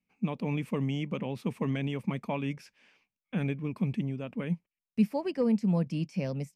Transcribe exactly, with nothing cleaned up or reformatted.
not only for me, but also for many of my colleagues, and it will continue that way. Before we go into more detail, Mister